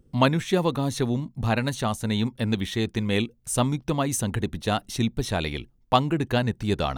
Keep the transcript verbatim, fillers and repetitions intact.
മനുഷ്യാവകാശവും ഭരണശാസനയും എന്ന വിഷയത്തിന്മേൽ സംയുക്തമായി സംഘടിപ്പിച്ച ശിൽപശാലയിൽ പങ്കെടുക്കാനെത്തിയതാണ്